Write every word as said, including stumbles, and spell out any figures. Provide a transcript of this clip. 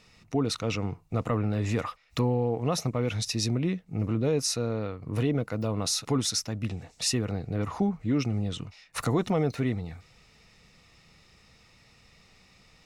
поле, скажем, направленное вверх, то у нас на поверхности Земли наблюдается время, когда у нас полюсы стабильны. Северный наверху, южный внизу. В какой-то момент времени